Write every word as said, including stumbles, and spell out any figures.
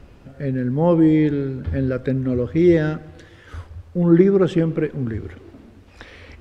En el móvil, en la tecnología, un libro siempre un libro.